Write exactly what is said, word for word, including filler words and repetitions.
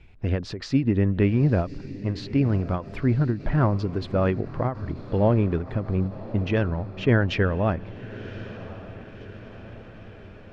They had succeeded in digging it up and stealing about three hundred pounds of this valuable property belonging to the company in general, share and share alike.